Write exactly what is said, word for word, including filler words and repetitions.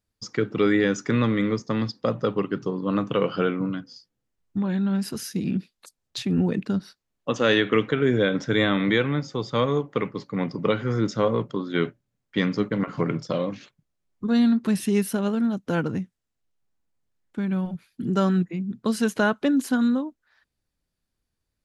Es que otro día, es que en domingo está más pata porque todos van a trabajar el lunes. Bueno, eso sí, chingüetos. O sea, yo creo que lo ideal sería un viernes o sábado, pero pues como tú trajes el sábado, pues yo pienso que mejor el sábado. Bueno, pues sí, sábado en la tarde, pero ¿dónde? O sea, estaba pensando